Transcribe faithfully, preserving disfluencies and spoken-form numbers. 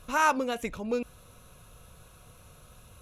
ภาพมึงอะสิทธิ์ของมึง